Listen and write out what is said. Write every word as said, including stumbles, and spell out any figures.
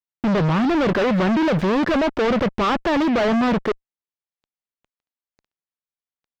இந்த மாணவர்கள் வண்டியில வேகமா போறத பார்த்தாலே பயமா இருக்கு.